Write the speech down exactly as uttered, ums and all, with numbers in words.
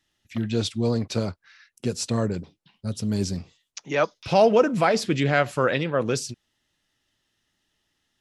if you're just willing to get started. That's amazing. Yep. Paul, what advice would you have for any of our listeners